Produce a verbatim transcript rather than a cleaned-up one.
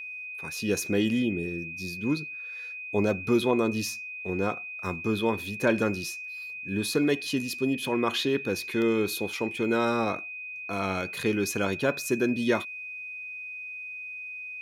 enfin s'il y a Smiley, mais dix douze, on a besoin d'indices. On a un besoin vital d'indices. Le seul mec qui est disponible sur le marché parce que son championnat a créé le salary cap, c'est Dan Bigard.